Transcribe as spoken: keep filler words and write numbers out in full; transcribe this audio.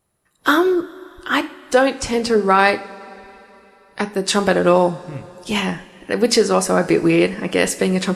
Um, I don't tend to write at the trumpet at all. Hmm. Yeah, which is also a bit weird, I guess, being a trumpet